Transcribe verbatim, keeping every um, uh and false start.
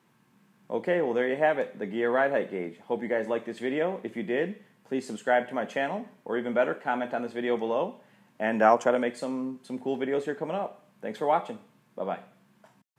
Okay, well there you have it, the Ghia ride height gauge. Hope you guys liked this video. If you did, please subscribe to my channel, or even better, comment on this video below, and I'll try to make some, some cool videos here coming up. Thanks for watching. Bye-bye.